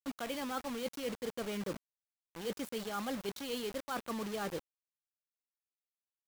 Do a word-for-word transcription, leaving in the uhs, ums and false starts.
கடினமாக முயற்சி எடுத்திருக்க வேண்டும். முயற்சி செய்யாமல் வெற்றியை எதிர்பார்க்க முடியாது.